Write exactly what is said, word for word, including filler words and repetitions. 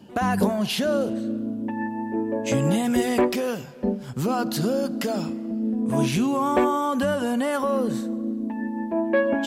Pas grand chose, je n'aimais que votre corps, vos joues en devenaient roses.